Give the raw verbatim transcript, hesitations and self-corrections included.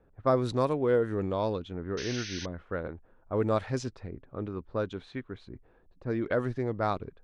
If I was not aware of your knowledge and of your energy, my friend, I would not hesitate, under the pledge of secrecy, to tell you everything about it.